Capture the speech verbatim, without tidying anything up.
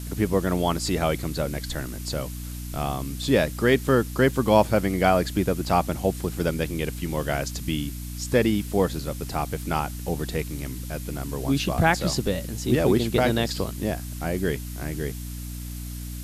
people are going to want to see how he comes out next tournament. So, um, so yeah, great for great for golf having a guy like Spieth up the top, and hopefully for them they can get a few more guys to be steady forces up the top, if not overtaking him at the number one spot. We should spot, practice so. a bit and see yeah, if we, we can get practice. the next one. Yeah, I agree. I agree.